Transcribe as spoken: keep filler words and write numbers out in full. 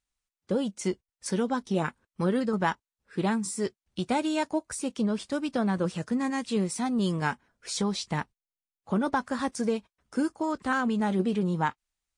ドイツ、スロバキア、モルドバ、フランス、イタリア国籍の人々などひゃくななじゅうさんにんが負傷した。この爆発で空港ターミナルビルには